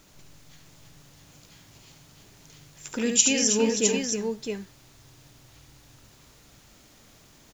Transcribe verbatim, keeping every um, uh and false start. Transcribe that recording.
включи звуки